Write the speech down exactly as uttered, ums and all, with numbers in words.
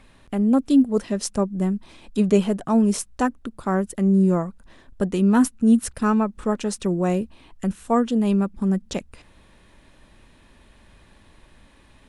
and nothing would have stopped them if they had only stuck to cards and New York, but they must needs come up Rochester way and forge a name upon a check.